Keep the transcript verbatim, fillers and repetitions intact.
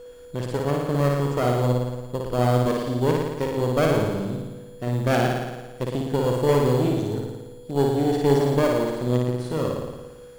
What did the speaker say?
Mister Uncommercial Traveler replied that he wished it were better with me, and that, if he could afford the leisure, he would use his endeavors to make it so.